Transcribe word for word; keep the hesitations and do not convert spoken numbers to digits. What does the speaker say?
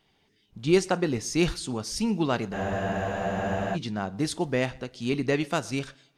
de estabelecer sua singularidade na descoberta que ele deve fazer